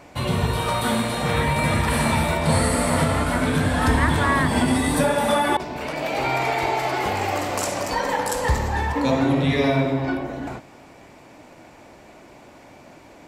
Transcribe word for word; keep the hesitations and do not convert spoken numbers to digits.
Kemudian